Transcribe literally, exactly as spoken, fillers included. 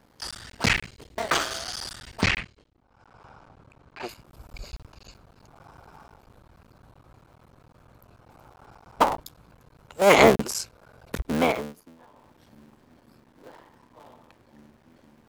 Men's. Men's.